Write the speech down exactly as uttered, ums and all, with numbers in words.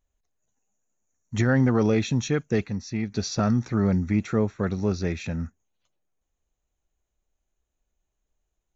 During the relationship, they conceived a son through in vitro fertilization.